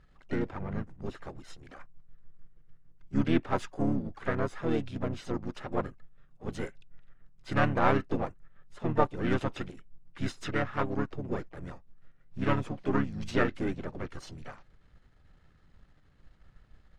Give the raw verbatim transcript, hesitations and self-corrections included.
확대 방안을 모색하고 있습니다. 유리 바스코우 우크라이나 사회기반시설부 차관은 어제 지난 나흘 동안 선박 열여섯 척이 비스틀의 하구를 통과했다며 이런 속도를 유지할 계획이라고 밝혔습니다.